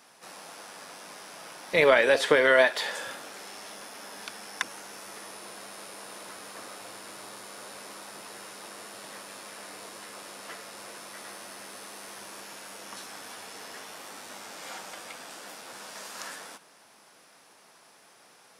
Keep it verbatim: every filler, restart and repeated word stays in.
Anyway, that's where we're at.